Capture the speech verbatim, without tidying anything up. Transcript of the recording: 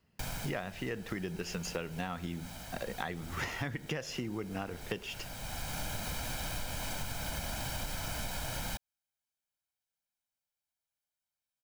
Yeah, if he had tweeted this instead of now, he, I, I would guess he would not have pitched.